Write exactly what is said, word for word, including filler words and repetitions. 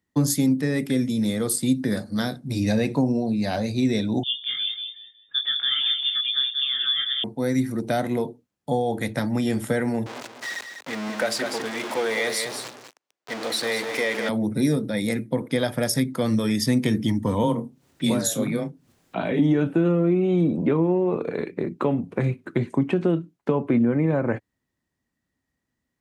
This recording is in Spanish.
consciente de que el dinero sí te da una vida de comodidades y de lujo, no puedes disfrutarlo o que estás muy enfermo, en un caso hipotético de eso, entonces queda aburrido. De ahí el por qué la frase cuando dicen que el tiempo es oro, pienso yo. Ay, yo te doy, yo eh, eh, com- eh, escucho tu, tu opinión y la respeto.